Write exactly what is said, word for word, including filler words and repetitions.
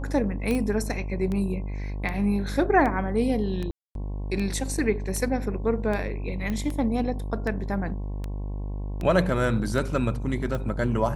أكتر من أي دراسة أكاديمية. يعني الخبرة العملية اللي الشخص بيكتسبها في الغربة، يعني أنا شايفة إن هي لا تقدر بثمن. وانا كمان بالذات لما تكوني كده في مكان لوحدك